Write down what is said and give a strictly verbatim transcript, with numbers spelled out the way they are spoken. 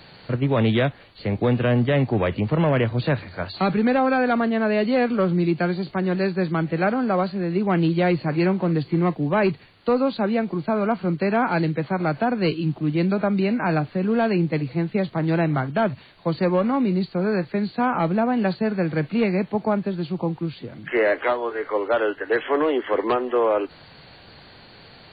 Iguanilla se encuentran ya en Kuwait. Informa María José Ajejas. A primera hora de la mañana de ayer, los militares españoles desmantelaron la base de Diwanilla y salieron con destino a Kuwait. Todos habían cruzado la frontera al empezar la tarde, incluyendo también a la célula de inteligencia española en Bagdad. José Bono, ministro de Defensa, hablaba en la SER del repliegue poco antes de su conclusión. Que acabo de colgar el teléfono informando al